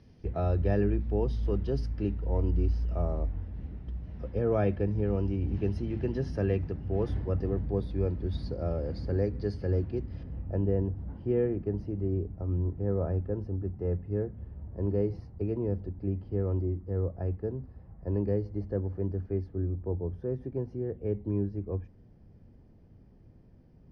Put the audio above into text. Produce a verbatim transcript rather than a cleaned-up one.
uh, gallery post. So just click on this uh, arrow icon here on the, you can see you can just select the post, whatever post you want to uh, select, just select it. And then here you can see the um, arrow icon, simply tap here, and guys again you have to click here on the arrow icon, and then guys this type of interface will be pop up. So as you can see here, add music option.